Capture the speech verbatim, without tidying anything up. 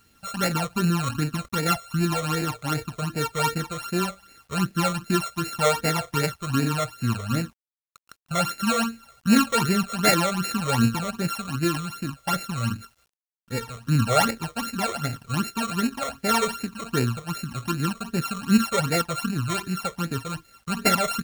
trabalhar comigo, tentar pegar filha no aeroporto para encontrar o que aconteceu. Eu entendo que esse pessoal estava perto dele na fila, né? Mas tinha muita gente ganhando esse nome, então eu consigo ver isso facilmente. É, embora eu considero, né, não estou vendo que é esse tipo de coisa, então eu acredito que eu consigo enxergar, eu consigo ver isso acontecendo no canal